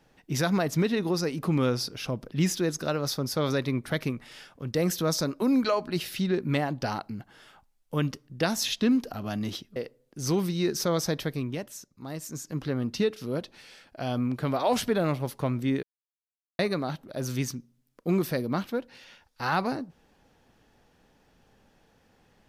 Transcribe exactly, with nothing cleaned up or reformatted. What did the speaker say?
Ich sag mal, als mittelgroßer E-Commerce-Shop liest du jetzt gerade was von serverseitigem Tracking und denkst, du hast dann unglaublich viel mehr Daten. Und das stimmt aber nicht. So wie Server-Side-Tracking jetzt meistens implementiert wird, ähm, können wir auch später noch drauf kommen, wie gemacht, also wie es ungefähr gemacht wird. Aber